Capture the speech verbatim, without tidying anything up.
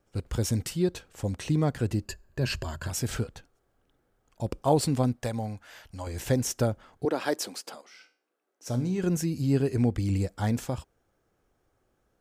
wird präsentiert vom Klimakredit der Sparkasse Fürth. Ob Außenwanddämmung, neue Fenster oder Heizungstausch. Sanieren Sie Ihre Immobilie einfach